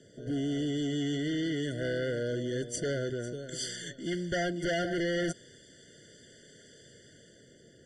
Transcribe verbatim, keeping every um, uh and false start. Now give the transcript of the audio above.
نهایت این بندم رو